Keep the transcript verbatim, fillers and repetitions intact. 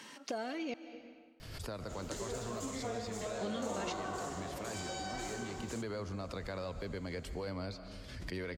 Estar-te quan t'acostes a una persona sempre una més fràgil, no? I aquí també veus una altra cara del Pepe amb aquests poemes que jo crec